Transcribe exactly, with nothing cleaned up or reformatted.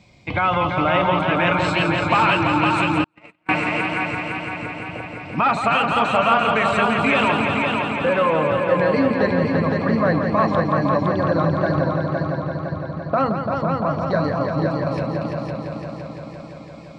La hemos de ver sin pan ni sin... Más altos adarves se hundieron, pero en el ínterin se nos priva el paso en nuestro sueño de la montaña. Tantas son parciales.